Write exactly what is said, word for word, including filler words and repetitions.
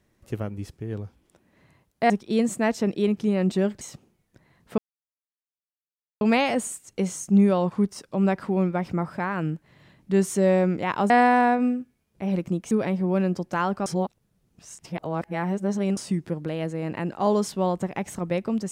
van die spelen? Als ik één snatch en één clean and jerk... Voor, voor mij is het is nu al goed, omdat ik gewoon weg mag gaan. Dus um, ja, als ik um, eigenlijk niks doe en gewoon een totaal kan... Ja, dat is alleen super blij zijn. En alles wat er extra bij komt, is